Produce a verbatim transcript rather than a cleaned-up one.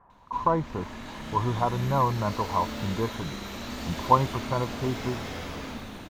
crisis, or who had a known mental health condition. In twenty percent of cases,